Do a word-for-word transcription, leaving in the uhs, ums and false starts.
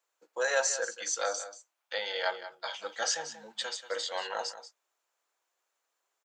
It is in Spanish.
puede hacer quizás eh, al- a lo que hacen muchas personas